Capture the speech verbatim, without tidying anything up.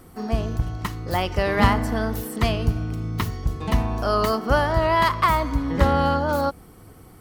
Make like a rattlesnake over and over.